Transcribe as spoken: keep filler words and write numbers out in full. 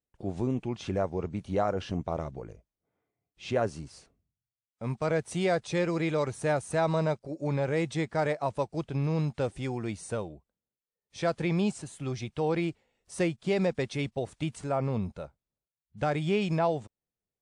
cuvântul și le-a vorbit iarăși în parabole. Și a zis: Împărăția cerurilor se aseamănă cu un rege care a făcut nuntă fiului său și a trimis slujitorii să-i cheme pe cei poftiți la nuntă, dar ei n-au